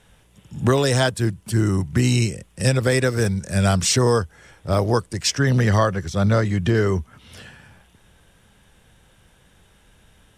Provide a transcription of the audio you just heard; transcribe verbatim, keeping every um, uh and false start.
really had to, to be innovative and, and I'm sure uh, worked extremely hard because I know you do.